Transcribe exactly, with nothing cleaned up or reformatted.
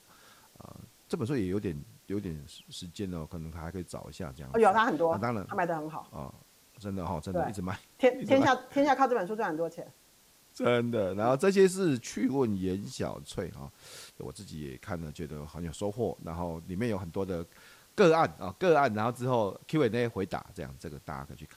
啊、呃，这本书也有点有点时间了，可能还可以找一下这样。哦，有它很多，啊、当然它卖得很好啊、呃，真的哈、哦，真的一直卖。天天下天下靠这本书赚很多钱。真的，然后这些是趣问颜小翠啊，我自己也看了，觉得很有收获。然后里面有很多的个案啊，个案，然后之后 Q and A 回答，这样这个大家可以去看。